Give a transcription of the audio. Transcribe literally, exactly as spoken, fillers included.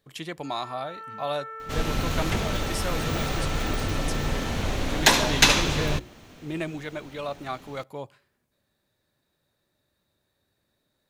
určitě pomáhají, hmm. ale jde o to, kam ty se rozhodneš v té zkušenosti. My jsme věděli, že my nemůžeme udělat nějakou jako